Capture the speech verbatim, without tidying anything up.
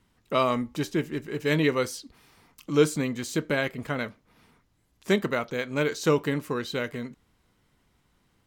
Um, just if, if, if any of us listening, just sit back and kind of think about that and let it soak in for a second.